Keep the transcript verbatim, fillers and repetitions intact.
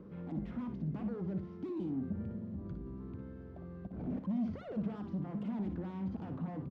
and traps bubbles of steam. These solid drops of volcanic glass are called